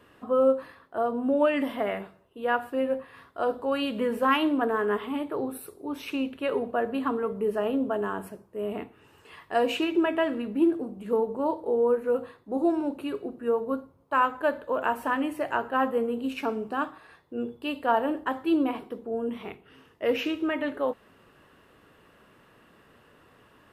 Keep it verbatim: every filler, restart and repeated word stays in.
अब मोल्ड है या फिर कोई डिज़ाइन बनाना है तो उस उस शीट के ऊपर भी हम लोग डिज़ाइन बना सकते हैं। शीट मेटल विभिन्न उद्योगों और बहुमुखी उपयोगों, ताकत और आसानी से आकार देने की क्षमता के कारण अति महत्वपूर्ण है। शीट मेटल का